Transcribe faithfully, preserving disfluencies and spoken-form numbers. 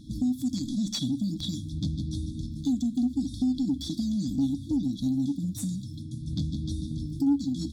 恢复到疫前状态。对周工会推动提高老年护理人员工资。东港的